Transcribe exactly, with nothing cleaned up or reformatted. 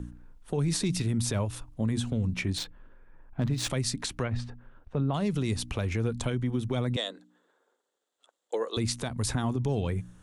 for he seated himself on his haunches, and his face expressed the liveliest pleasure that Toby was well again. Or at least that was how the boy,